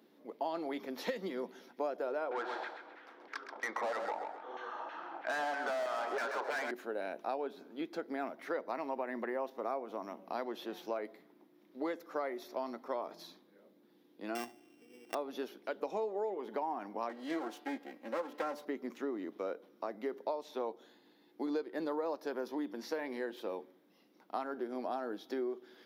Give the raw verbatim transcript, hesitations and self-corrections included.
on we continue, but uh, that was incredible. And uh, yeah, so thank you for that. I was, you took me on a trip. I don't know about anybody else, but I was on a, I was just like with Christ on the cross. You know, I was just, the whole world was gone while you were speaking, and that was God speaking through you. But I give also, we live in the relative, as we've been saying here, so honor to whom honor is due.